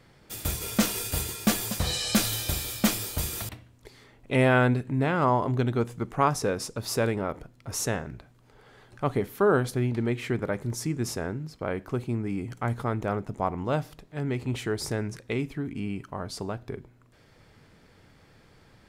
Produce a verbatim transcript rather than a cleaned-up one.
And now I'm going to go through the process of setting up a send. Okay, first I need to make sure that I can see the sends by clicking the icon down at the bottom left and making sure sends A through E are selected.